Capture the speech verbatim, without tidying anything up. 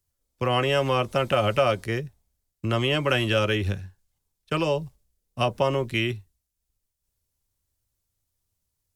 ਪੁਰਾਣੀਆਂ ਇਮਾਰਤਾਂ ਢਾਹ ਢਾਹ ਕੇ ਨਵੀਆਂ ਬਣਾਈ ਜਾ ਰਹੀ ਹੈ। ਚਲੋ ਆਪਾਂ ਨੂੰ ਕੀ।